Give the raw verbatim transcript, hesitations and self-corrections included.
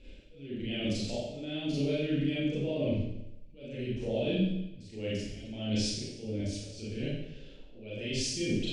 Whether he began at the top of the mounds or whether he began at the bottom, whether he prodded, as the way to pantomime is skillful and expressive here, or whether he skipped.